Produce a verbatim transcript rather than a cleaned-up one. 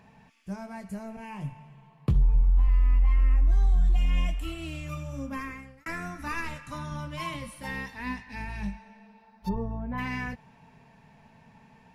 Toma, toma. Para moleque, o bailão vai começar.